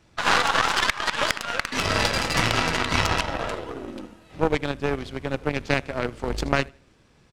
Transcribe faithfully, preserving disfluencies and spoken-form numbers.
What we're going to do is we're going to bring a jacket over for it to make